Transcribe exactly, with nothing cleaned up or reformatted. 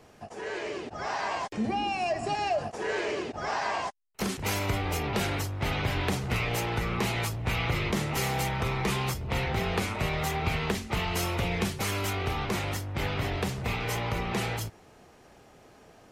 Rise up!